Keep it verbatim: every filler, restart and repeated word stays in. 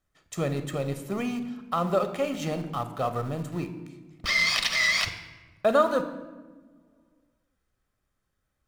twenty twenty-three on the occasion of Government Week. Another